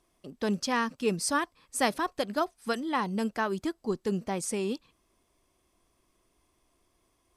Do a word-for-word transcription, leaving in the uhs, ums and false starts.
Tuần tra, kiểm soát, giải pháp tận gốc vẫn là nâng cao ý thức của từng tài xế,